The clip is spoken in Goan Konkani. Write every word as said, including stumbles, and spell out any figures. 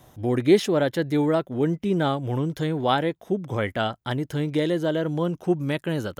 बोडगेश्वराच्या देवळाक वण्टी ना म्हणून थंय वारें खूब घोळटा आनी थंय गेले जाल्यार मन खूब मेकळें जाता.